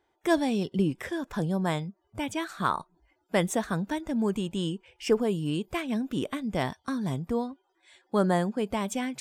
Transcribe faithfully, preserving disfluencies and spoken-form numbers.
各位旅客朋友们，大家好。本次航班的目的地是位于大洋彼岸的奥兰多，我们为大家